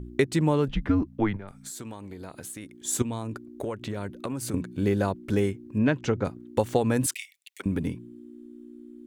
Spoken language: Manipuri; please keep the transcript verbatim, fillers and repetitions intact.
ꯏꯇꯤꯃꯣꯂꯣꯖꯤꯀꯦꯜ ꯑꯣꯏꯅ ꯁꯨꯃꯥꯡ ꯂꯤꯂꯥ ꯑꯁꯤ ꯁꯨꯃꯥꯡ, ꯀꯣꯔꯠꯌꯥꯔꯗ ꯑꯃꯁꯨꯡ ꯂꯤꯂꯥ ꯄ꯭ꯂꯦ ꯅꯠꯇ꯭ꯔꯒ ꯄꯔꯐꯣꯃꯦꯟꯁꯀꯤ ꯑꯄꯨꯟꯕꯅꯤ꯫